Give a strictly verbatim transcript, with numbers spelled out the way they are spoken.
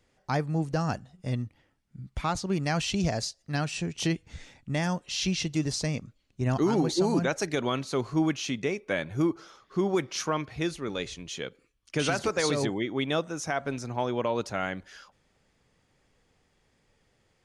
I've moved on, and possibly now she has. Now she, she now she should do the same. You know, ooh, I'm with someone, ooh, that's a good one. So who would she date then? Who who would trump his relationship? Because that's what they always so, do. We we know this happens in Hollywood all the time.